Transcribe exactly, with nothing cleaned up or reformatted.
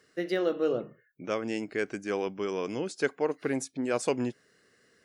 Это дело было. Давненько это дело было. Ну, с тех пор, в принципе, не особо не...